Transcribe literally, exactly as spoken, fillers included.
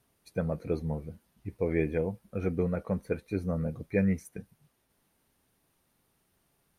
temat rozmowy i powiedział, że był na koncercie znanego pianisty.